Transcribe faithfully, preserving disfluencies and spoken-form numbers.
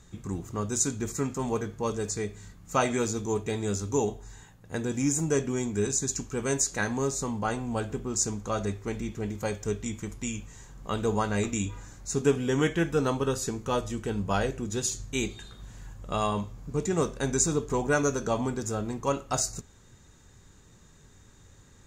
proof. Now this is different from what it was, let's say, five years ago, ten years ago. And the reason they're doing this is to prevent scammers from buying multiple SIM cards, like twenty, twenty-five, thirty, fifty under one I D. So they've limited the number of SIM cards you can buy to just eight. Um, but you know, and this is a program that the government is running called Astra.